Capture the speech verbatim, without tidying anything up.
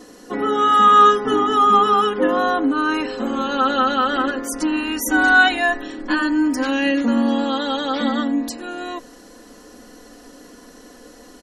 O Lord, are my heart's desire, and I long